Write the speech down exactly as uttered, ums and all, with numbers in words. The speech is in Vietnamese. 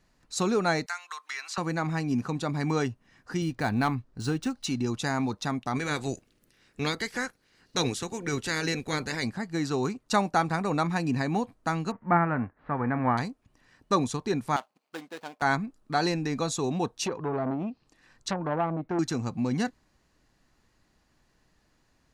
Số liệu này tăng đột biến so với năm hai nghìn không trăm hai mươi, khi cả năm giới chức chỉ điều tra một trăm tám mươi ba vụ. Nói cách khác, tổng số cuộc điều tra liên quan tới hành khách gây rối trong tám tháng đầu năm hai nghìn không trăm hai mươi mốt tăng gấp ba lần so với năm ngoái. Tổng số tiền phạt tính tới tháng tám đã lên đến con số một triệu đô la Mỹ, trong đó ba mươi tư trường hợp mới nhất